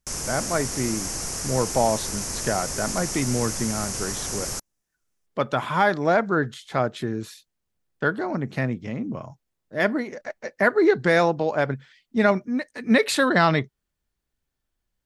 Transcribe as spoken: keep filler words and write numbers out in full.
That might be more Boston Scott. That might be more DeAndre Swift. But the high leverage touches, they're going to Kenny Gainwell. Every every available evidence. You know, Nick Sirianni